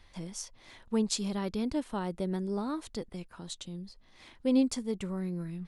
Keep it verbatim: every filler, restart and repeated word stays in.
When she had identified them and laughed at their costumes, went into the drawing room.